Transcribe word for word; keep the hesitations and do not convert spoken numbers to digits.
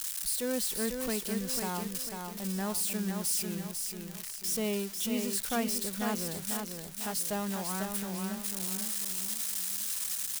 Stirrest earthquake in the south, and maelstrom in the sea. Say, Jesus Christ of Nazareth, hast thou no arm for me?